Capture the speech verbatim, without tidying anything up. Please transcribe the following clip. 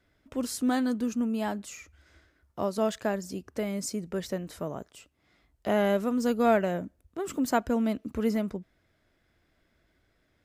por semana dos nomeados aos Oscars e que têm sido bastante falados. Uh, vamos agora... Vamos começar, pelo menos, por exemplo...